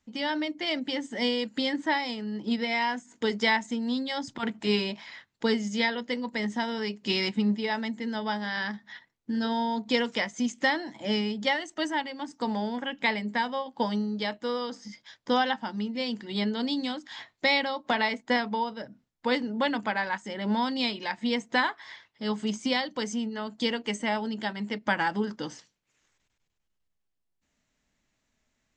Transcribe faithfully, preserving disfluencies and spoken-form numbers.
Definitivamente empieza, eh, piensa en ideas pues ya sin niños porque pues ya lo tengo pensado de que definitivamente no van a, no quiero que asistan. Eh, ya después haremos como un recalentado con ya todos, toda la familia, incluyendo niños, pero para esta boda, pues bueno, para la ceremonia y la fiesta eh, oficial, pues sí, no quiero que sea únicamente para adultos.